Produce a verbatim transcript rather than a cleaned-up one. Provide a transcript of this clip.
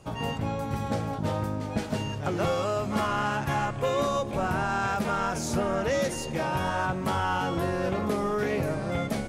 I love my apple pie, my sunny sky, my little Maria.